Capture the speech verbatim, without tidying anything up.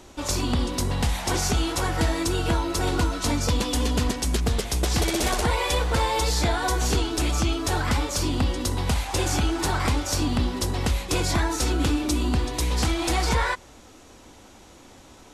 我喜欢和你用眉目传情，只要挥挥手，情越惊动爱情，越惊动爱情，越长情绵密，只要